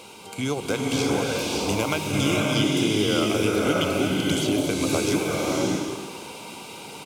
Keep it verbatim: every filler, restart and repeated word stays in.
D'Annie Joie. Nina Malinier qui était avec le micro de C F M Radio.